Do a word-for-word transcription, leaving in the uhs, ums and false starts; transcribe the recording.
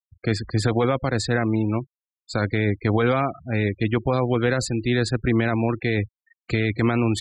que, que se vuelva a parecer a mí, ¿no? O sea, que, que vuelva, eh, que yo pueda volver a sentir ese primer amor que, que, que me anunció